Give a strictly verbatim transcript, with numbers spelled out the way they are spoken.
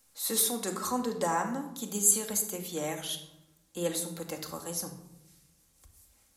Ce sont de grandes dames qui désirent rester vierges, et elles ont peut-être raison.